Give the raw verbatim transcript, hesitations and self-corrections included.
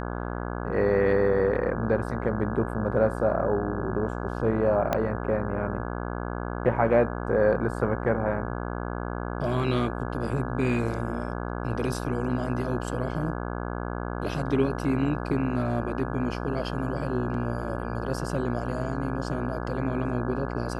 آه، مدرسين كان بيدوك في المدرسة أو دروس خصوصية أيا كان يعني، في حاجات آه، لسه فاكرها يعني. اه انا كنت بحب آه، مدرسة العلوم عندي أوي بصراحة. لحد دلوقتي ممكن آه، بدب مشوار عشان اروح الم- المدرسة اسلم عليها، يعني مثلا اكلمها ولا موجودة اطلع